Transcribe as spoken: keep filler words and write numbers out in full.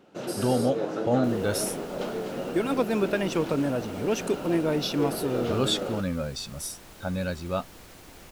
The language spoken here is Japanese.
どうもポンです。世の中全部種にしよう種ラジ、よろしくお願いします。よろしくお願いします。種ラジは